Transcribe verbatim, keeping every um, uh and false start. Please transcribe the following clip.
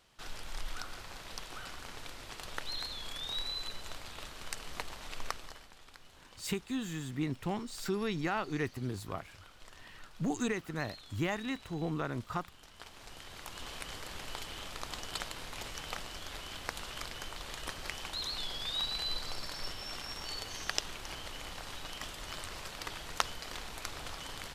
sekiz yüz bin ton sıvı yağ üretimimiz var. Bu üretime yerli tohumların katkı